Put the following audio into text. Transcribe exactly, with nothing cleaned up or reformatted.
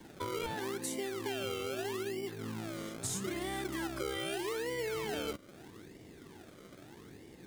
全力，全都归于。